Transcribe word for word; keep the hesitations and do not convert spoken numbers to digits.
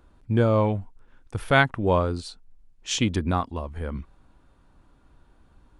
No, the fact was, she did not love him.